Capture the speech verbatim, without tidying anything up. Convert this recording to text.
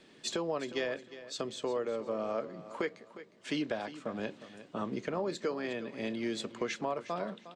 still want to get some sort of uh, quick feedback from it, um, you can always go in and use a push modifier.